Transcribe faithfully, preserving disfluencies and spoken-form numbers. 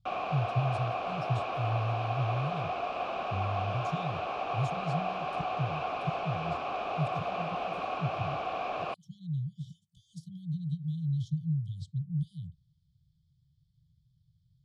Investment back.